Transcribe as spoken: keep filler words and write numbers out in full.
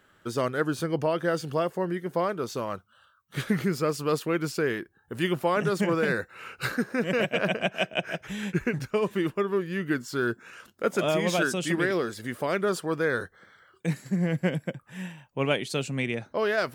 It's on every single podcasting platform you can find us on. Because that's the best way to say it. If you can find us, we're there. Toby, what about you, good sir? That's a uh, t-shirt. Derailers. Media? If you find us, we're there. What about your social media? Oh, yeah.